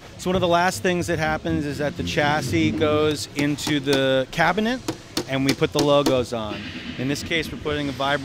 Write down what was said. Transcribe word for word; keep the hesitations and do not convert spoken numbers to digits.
So one of the last things that happens is that the chassis goes into the cabinet and we put the logos on. In this case, we're putting a Vibram